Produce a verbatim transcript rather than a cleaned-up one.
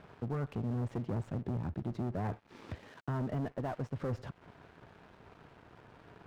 working, and I said, yes, I'd be happy to do that. Um, and that was the first time